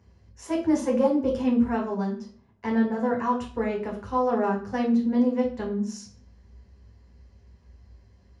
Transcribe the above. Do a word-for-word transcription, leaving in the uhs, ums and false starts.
Sickness again became prevalent, and another outbreak of cholera claimed many victims.